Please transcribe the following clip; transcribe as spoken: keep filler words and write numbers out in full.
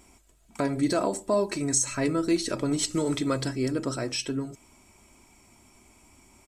Beim Wiederaufbau ging es Heimerich aber nicht nur um die materielle Bereitstellung.